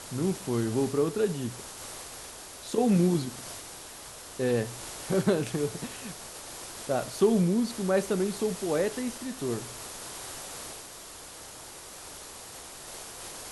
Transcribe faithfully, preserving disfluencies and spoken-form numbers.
Não foi, eu vou pra outra dica. Sou músico. É. Tá, sou músico, mas também sou poeta e escritor.